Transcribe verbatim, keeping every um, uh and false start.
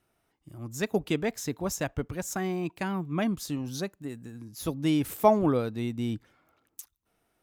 On disait qu'au Québec, c'est quoi? C'est à peu près cinquante, même si je disais que des, des, sur des fonds, là, des, des,